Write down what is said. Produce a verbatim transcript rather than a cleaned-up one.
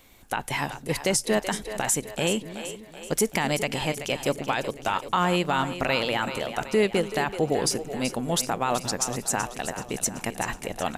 tai tehdä yhteistyötä, tai sitten ei. Mutta sitten käy niitäkin hetkiä, että joku vaikuttaa aivan briljantilta tyypiltä ja puhuu sitten niinku mustavalkoiseksi, ja sitten sä ajattelet, että vitsi mikä tähti, että on